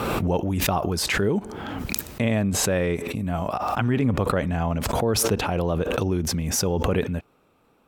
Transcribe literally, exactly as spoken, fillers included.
what we thought was true and say, you know, I'm reading a book right now, and of course the title of it eludes me, so we'll put it in the